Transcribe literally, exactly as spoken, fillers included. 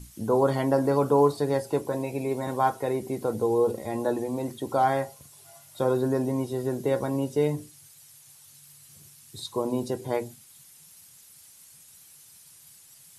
Door handle देखो, door से escape करने के लिए मैंने बात करी थी, तो डोर हैंडल भी मिल चुका है। चलो जल्दी जल्दी नीचे चलते हैं अपन। नीचे इसको नीचे फेंक,